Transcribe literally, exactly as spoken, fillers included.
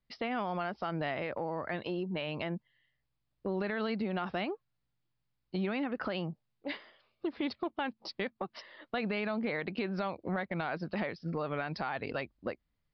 stay home on a Sunday or an evening and literally do nothing, you don't even have to clean if you don't want to. Like, they don't care. The kids don't recognize if the house is a little bit untidy. Like, like